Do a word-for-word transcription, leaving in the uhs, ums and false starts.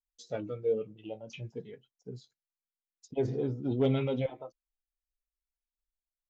hostal donde dormí la noche anterior. Entonces, sí, es, es, es bueno no llevar.